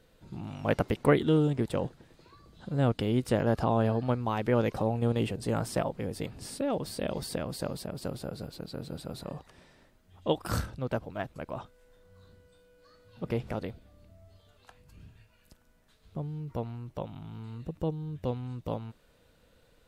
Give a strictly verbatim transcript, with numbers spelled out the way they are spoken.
唔係特別 great 咯，叫做呢有幾隻咧，睇下可唔可以賣俾我哋 Colonial Nation 先啊 ，sell 俾佢先 ，sell sell sell sell sell sell sell sell sell sell sell sell，ok no diplomat 唔係啩 ？OK 搞掂。嘣嘣嘣嘣嘣嘣嘣。